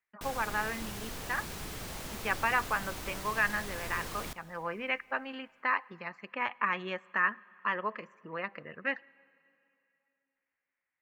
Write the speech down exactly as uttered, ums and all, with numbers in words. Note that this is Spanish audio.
Dejo guardado en mi lista, y ya para cuando tengo ganas de ver algo, ya me voy directo a mi lista y ya sé que ahí está algo que sí voy a querer ver.